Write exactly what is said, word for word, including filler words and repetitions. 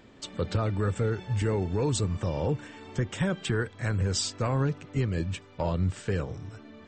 photographer Joe Rosenthal to capture an historic image on film.